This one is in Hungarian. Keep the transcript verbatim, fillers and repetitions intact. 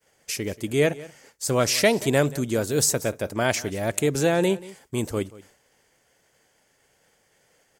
ígér. Szóval senki nem tudja az összetettet máshogy elképzelni, mint hogy